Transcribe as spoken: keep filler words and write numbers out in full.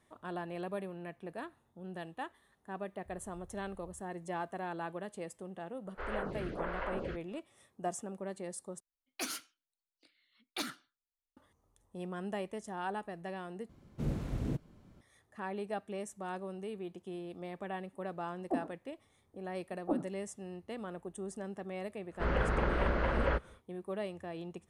అలా నిలబడి ఉన్నట్లుగా ఉందంట. కాబట్టి అక్కడ సంవత్సరానికి ఒకసారి జాతర అలా కూడా చేస్తుంటారు. భక్తులంతా ఈ కొండపైకి వెళ్ళి దర్శనం కూడా చేసుకొస్తారు. ఈ మంద అయితే చాలా పెద్దగా ఉంది, ఖాళీగా ప్లేస్ బాగుంది, వీటికి మేపడానికి కూడా బాగుంది. కాబట్టి ఇలా ఇక్కడ వదిలేస్తుంటే మనకు చూసినంత మేరకు ఇవి కనిపిస్తున్నాయి. ఇవి కూడా ఇంకా ఇంటికి